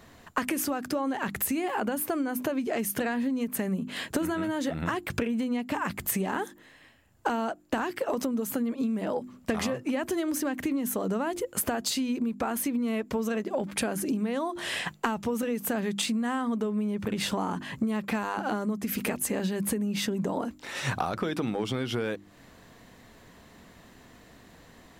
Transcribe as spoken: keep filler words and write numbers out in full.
aké sú aktuálne akcie a dá sa tam nastaviť aj stráženie ceny. To znamená, že ak príde nejaká akcia, Uh, tak o tom dostanem e-mail. Takže Aha. ja to nemusím aktívne sledovať, stačí mi pasívne pozrieť občas e-mail a pozrieť sa, že či náhodou mi neprišla nejaká uh, notifikácia, že ceny išli dole. A ako je to možné, že